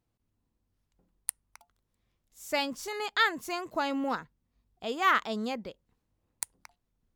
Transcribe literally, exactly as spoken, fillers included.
Sɛ nkyene ante nkwan mu a, ɛyɛ a ɛnyɛ dɛ.